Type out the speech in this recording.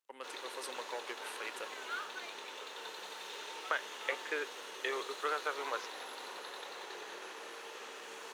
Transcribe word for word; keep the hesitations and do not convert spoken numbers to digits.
forma tipo a fazer uma cópia perfeita. Bem, é que eu, eu por acaso já vi uma